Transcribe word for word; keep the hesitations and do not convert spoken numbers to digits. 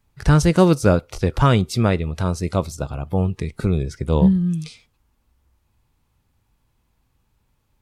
炭水化物は、例えばパンいちまいでも炭水化物だからボンってくるんですけど、うん、